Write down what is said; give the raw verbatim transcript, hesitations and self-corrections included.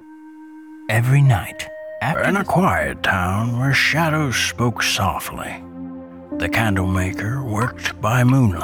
Every night, after in a quiet town where shadows spoke softly, the candlemaker worked by moonlight.